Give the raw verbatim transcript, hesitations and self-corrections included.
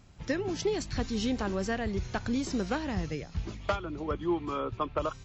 تم وشنو هي الاستراتيجيه نتاع الوزاره للتقليص من الظاهره هذيا؟ فعلا هو اليوم تم تلقي